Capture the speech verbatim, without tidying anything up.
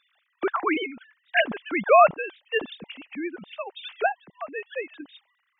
The queen and the three gardeners instantly threw themselves flat on their faces.